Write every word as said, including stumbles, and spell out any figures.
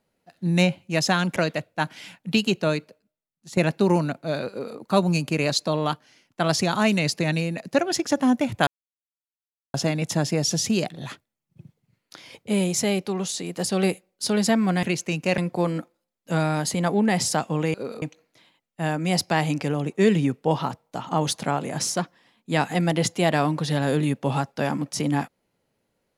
me ja sä Android, että digitoit siellä Turun ö, kaupunginkirjastolla tällaisia aineistoja, niin törmäsitkö sä tähän tehtaaseen itse asiassa siellä? Ei, se ei tullut siitä. Se oli, se oli semmoinen Kristiin kerran, kun ö, siinä unessa oli ö, miespäähenkilö oli öljypohatta Australiassa. Ja en mä edes tiedä, onko siellä öljypohattoja, mutta siinä